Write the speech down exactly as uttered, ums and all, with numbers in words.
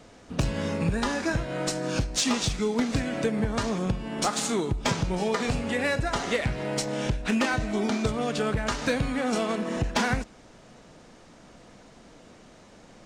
내가 지치고 힘들 때면 박수 모든 게 다 yeah. 하나도 무너져갈 때면